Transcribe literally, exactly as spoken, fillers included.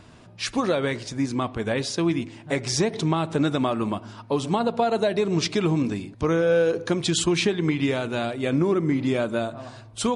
شپږ راویه کې چې دی زما پیدایش سوی دی اگزیکټ ما ته نه ده معلومه او زما دپاره دا ډېر مشکل هم دی پر کوم چې سوشل میډیا ده یا نور میډیا ده څوک